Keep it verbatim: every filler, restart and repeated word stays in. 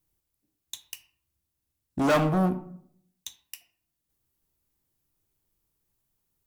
lambu,